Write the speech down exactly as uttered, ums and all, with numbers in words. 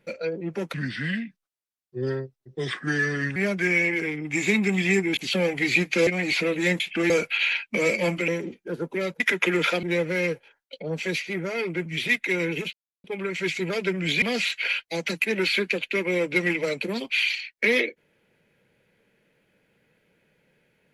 euh, hypocrisie, euh, parce qu'il y a des dizaines de milliers de qui sont en visite israéliens qui doivent, euh, je crois que le Ham y avait un festival de musique, euh, juste comme le festival de musique a attaqué le sept octobre deux mille vingt-trois, et